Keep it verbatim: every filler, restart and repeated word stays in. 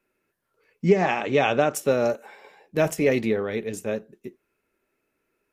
Yeah, yeah, that's the that's the idea, right? Is that